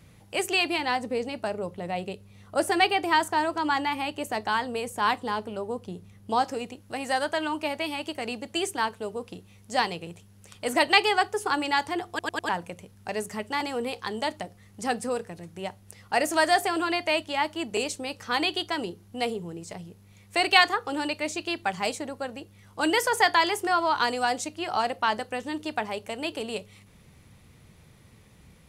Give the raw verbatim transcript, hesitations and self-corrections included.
इसलिए भी अनाज भेजने पर रोक लगाई गई। उस समय के इतिहासकारों का मानना है कि सकाल में साठ लाख लोगों की मौत हुई थी। वहीं ज्यादातर लोग कहते हैं कि करीब तीस लाख लोगों की जाने गई थी। इस घटना के वक्त स्वामीनाथन उन्नीस साल के थे और इस घटना ने उन्हें अंदर तक झकझोर कर रख दिया और इस वजह से उन्होंने तय किया कि देश में खाने की कमी नहीं होनी चाहिए। फिर क्या था, उन्होंने कृषि की पढ़ाई शुरू कर दी। उन्नीस सौ सैंतालीस में वो आनुवंशिकी और पादप प्रजनन की पढ़ाई करने के लिए